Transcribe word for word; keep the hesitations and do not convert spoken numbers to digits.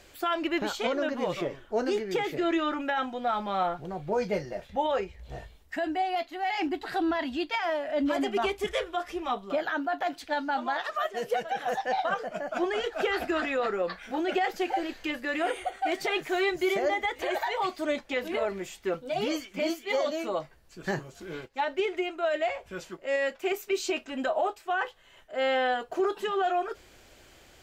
Sam gibi bir ha, şey mi gibi bu? Bir şey. Onun İlk gibi kez bir şey. görüyorum ben bunu ama. Buna boy derler. Boy. He. Kömbeğe getirivereyim, bir tıkım var yedi. Hadi bir bak. Getir de bir bakayım abla. Gel ambardan çıkarmam var. Bak bunu ilk kez görüyorum. Bunu gerçekten ilk kez görüyorum. Geçen köyün birinde Sen... de tesbih otunu ilk kez görmüştüm. Ne? Biz, tesbih biz otu. Evet. Yani bildiğim böyle tesbih. E, tesbih şeklinde ot var. E, kurutuyorlar onu.